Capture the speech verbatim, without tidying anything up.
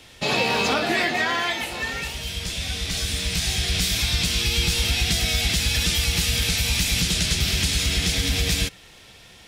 Up here, guys!